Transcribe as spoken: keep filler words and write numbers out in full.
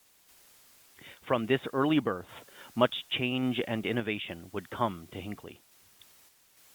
From this early birth, much change and innovation would come to Hinckley.